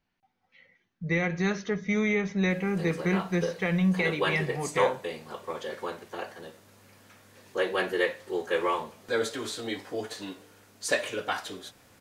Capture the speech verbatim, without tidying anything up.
There just a few years later they Things like built that. this But stunning kind of when Caribbean did it hotel. stop being that project? When did that kind of, like when did it all go wrong? There are still some important secular battles.